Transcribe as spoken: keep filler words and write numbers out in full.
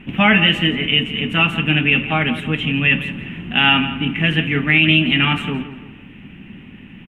Part of this is it's, it's also going to be a part of switching whips um, because of your reining and also